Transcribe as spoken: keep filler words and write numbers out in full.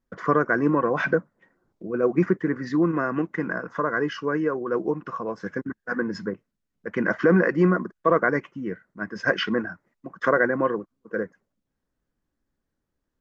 اتفرج عليه مره واحده، ولو جه في التلفزيون ما ممكن اتفرج عليه شويه، ولو قمت خلاص الفيلم ده بالنسبه لي. لكن الافلام القديمه بتتفرج عليها كتير ما تزهقش منها، ممكن تتفرج عليها مره وثلاثه.